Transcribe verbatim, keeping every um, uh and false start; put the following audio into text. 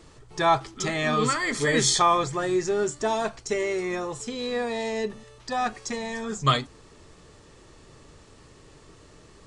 DuckTales. Grizz calls lasers DuckTales. Here in DuckTales. Mate.